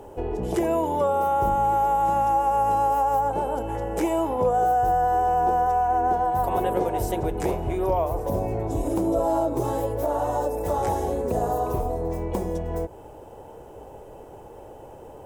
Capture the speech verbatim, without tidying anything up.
You are, you are. Come on, everybody, sing with me. You are. You are my God.